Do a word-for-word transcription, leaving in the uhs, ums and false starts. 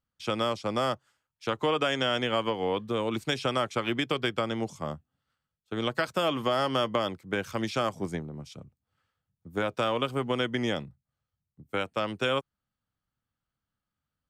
שנה, שנה, כשהכל עדיין היה נראה ורוד, או לפני שנה, כשהריבית עוד הייתה נמוכה. עכשיו, אם לקחת הלוואה מהבנק בחמישה אחוזים למשל, ואתה הולך ובונה בניין, ואתה מתאר